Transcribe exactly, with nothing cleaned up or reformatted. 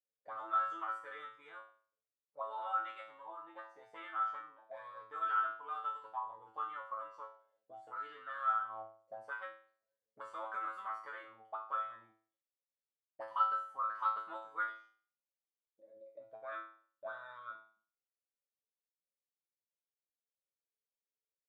ان هو معزول عسكريا فيها، وهو اه نجح ان هو نجح سياسيا عشان دول العالم كلها ضغطت على بريطانيا وفرنسا واسرائيل انها تنسحب، بس هو كان مهزوم عسكريا واتحط يعني اتحط في اتحط في موقف وحش يعني انت فاهم.